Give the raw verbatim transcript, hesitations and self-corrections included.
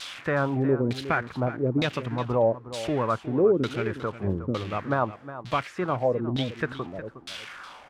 inte någon expert, men jag vet att de har bra forward i norr och kan lyfta upp mm. Men backsidan har de lite tunnare.